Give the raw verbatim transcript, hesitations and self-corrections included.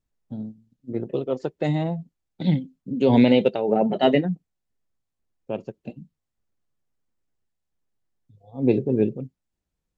हम्म, बिल्कुल कर सकते हैं। जो हमें नहीं पता होगा आप बता देना। कर सकते हैं। हाँ बिल्कुल बिल्कुल।